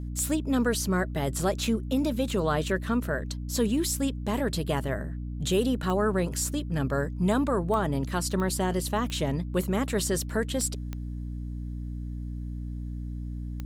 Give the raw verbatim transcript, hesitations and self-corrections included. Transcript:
Sleep Number Smart Beds let you individualize your comfort so you sleep better together. J D Power ranks Sleep Number number one in customer satisfaction with mattresses purchased